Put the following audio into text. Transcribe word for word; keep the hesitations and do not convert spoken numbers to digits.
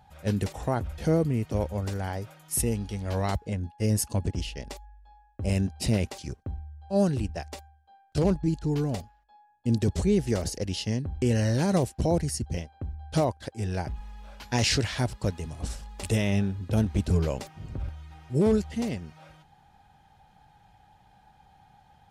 and the crack Terminator Online singing rap and dance competition. And thank you. Only that. Don't be too long. In the previous edition, a lot of participants talked a lot. I should have cut them off. Then don't be too long. Rule ten.